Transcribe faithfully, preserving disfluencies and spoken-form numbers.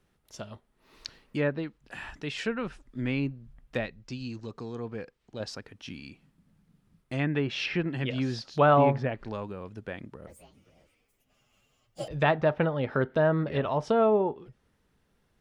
So, yeah, they they should have made that D look a little bit less like a G. And they shouldn't have yes. used well, the exact logo of the Bang Bros. That definitely hurt them. It also